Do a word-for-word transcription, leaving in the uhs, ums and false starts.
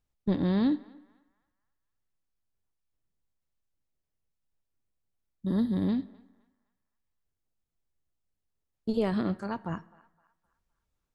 Mm-mm. Mhm. Iya, heeh, kelapa.